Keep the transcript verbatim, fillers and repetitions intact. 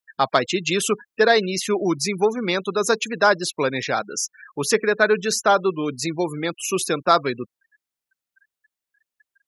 A partir disso, terá início o desenvolvimento das atividades planejadas. O secretário de Estado do Desenvolvimento Sustentável e do